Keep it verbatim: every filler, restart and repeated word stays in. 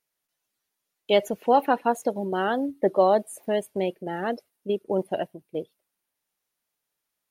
Der zuvor verfasste Roman "The Gods First Make Mad" blieb unveröffentlicht.